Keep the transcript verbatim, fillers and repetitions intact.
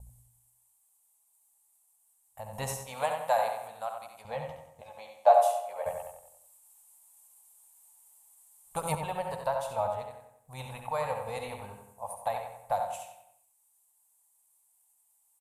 And this event type will not be event, it will be touch event. To implement the touch logic, we will require a variable of type touch.